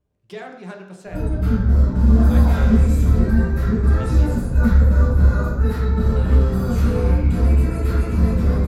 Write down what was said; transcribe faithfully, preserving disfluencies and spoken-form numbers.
Guarantee one hundred percent.